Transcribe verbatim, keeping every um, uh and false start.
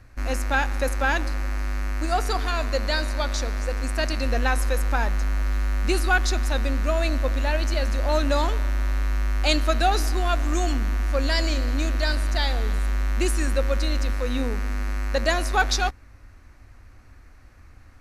FESPAD. We also have the dance workshops that we started in the last FESPAD. These workshops have been growing in popularity, as you all know. And for those who have room for learning new dance styles, this is the opportunity for you. The dance workshop